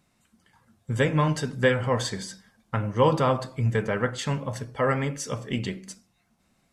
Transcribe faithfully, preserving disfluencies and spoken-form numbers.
They mounted their horses, and rode out in the direction of the pyramids of Egypt.